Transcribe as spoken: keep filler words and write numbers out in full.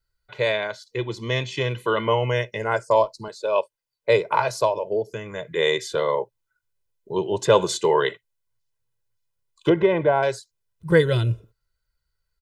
cast, it was mentioned for a moment, and I thought to myself, hey, I saw the whole thing that day, so we'll, we'll tell the story. Good game, guys. Great run.